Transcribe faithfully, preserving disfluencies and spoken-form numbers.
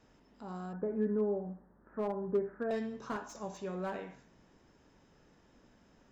uh, that you know from different parts of your life.